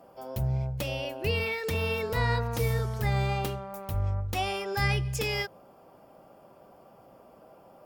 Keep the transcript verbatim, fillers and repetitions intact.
They really love to play. They like to